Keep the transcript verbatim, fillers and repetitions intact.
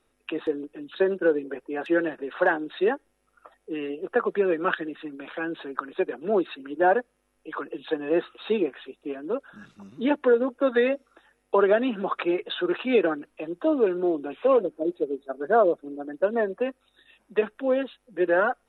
que es el, el Centro de Investigaciones de Francia. Eh, está copiado de imagen y semejanza, el CONICET es muy similar, el, el C N D E S sigue existiendo, uh-huh. y es producto de organismos que surgieron en todo el mundo, en todos los países desarrollados fundamentalmente, después de la